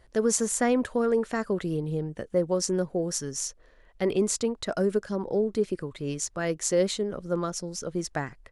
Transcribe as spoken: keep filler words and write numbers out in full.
There was the same toiling faculty in him that there was in the horses, an instinct to overcome all difficulties by exertion of the muscles of his back.